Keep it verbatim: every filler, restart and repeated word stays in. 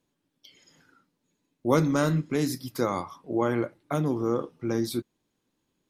One man plays guitar while another plays the